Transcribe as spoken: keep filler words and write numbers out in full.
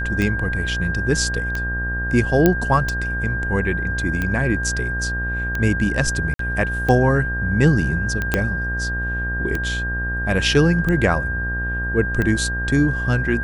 to the importation into this state. The whole quantity imported into the United States may be estimated at four millions of gallons, which, at a shilling per gallon, would produce two hundred